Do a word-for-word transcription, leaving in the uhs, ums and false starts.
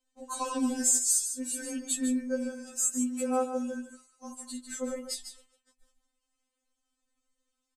Colonists referred to them as the government of Detroit.